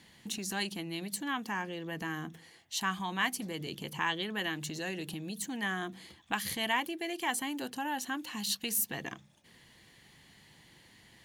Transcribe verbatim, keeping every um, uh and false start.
چیزایی که نمیتونم تغییر بدم، شهامتی بده که تغییر بدم چیزایی رو که میتونم و خردی بده که اصلا این دوتا رو از هم تشخیص بدم.